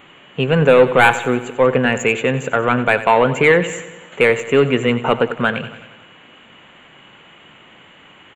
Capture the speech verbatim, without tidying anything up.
Even though grassroots organizations are run by volunteers, they are still using public money.